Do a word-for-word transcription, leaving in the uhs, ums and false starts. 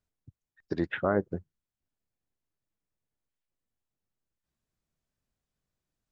Street Fighter.